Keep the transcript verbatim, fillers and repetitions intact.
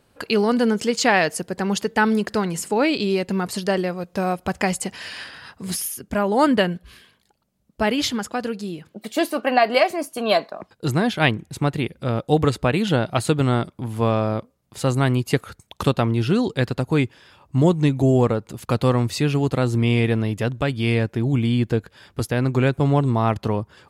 и Лондон отличаются, потому что там никто не свой, и это мы обсуждали вот в подкасте про Лондон. Париж и Москва другие. Чувства принадлежности нету. Знаешь, Ань, смотри, образ Парижа, особенно в, в сознании тех, кто там не жил, это такой модный город, в котором все живут размеренно, едят багеты, улиток, постоянно гуляют по Монмартру.